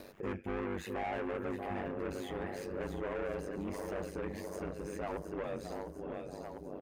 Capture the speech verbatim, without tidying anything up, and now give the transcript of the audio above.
It borders five other Kent districts, as well as East Sussex to the southwest.